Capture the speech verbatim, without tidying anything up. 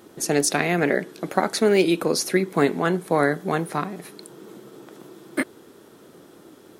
and its diameter approximately equals three point one four one five.